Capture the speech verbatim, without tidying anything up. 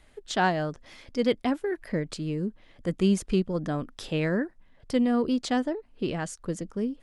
Child, did it ever occur to you that these people don't care to know each other? He asked quizzically.